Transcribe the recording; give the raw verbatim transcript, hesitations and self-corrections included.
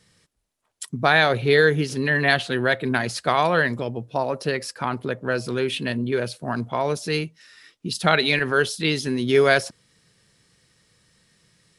bio here, he's an internationally recognized scholar in global politics, conflict resolution, and U S foreign policy. He's taught at universities in the U S